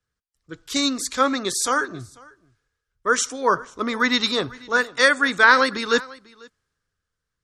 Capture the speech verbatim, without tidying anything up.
The King's coming is certain. Verse four, let me read it again. Let every valley be lifted